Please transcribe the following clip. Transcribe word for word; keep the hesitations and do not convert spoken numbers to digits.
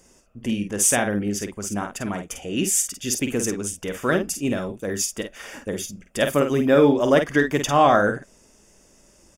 the the sadder music was not to my taste, just because it was different. You know, there's de- there's definitely no electric guitar